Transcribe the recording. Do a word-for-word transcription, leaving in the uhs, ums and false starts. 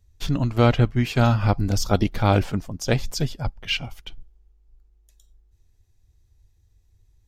und Wörterbücher haben das Radikal fünfundsechzig abgeschafft.